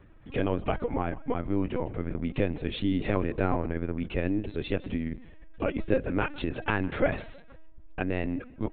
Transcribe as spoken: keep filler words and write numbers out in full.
again, I was back up my, my real job over the weekend, so she held it down over the weekend, so she had to do, like you said, the matches and press, and then